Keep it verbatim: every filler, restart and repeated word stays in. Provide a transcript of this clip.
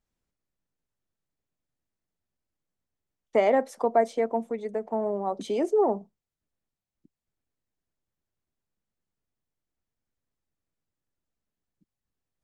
Sério, a psicopatia é confundida com autismo?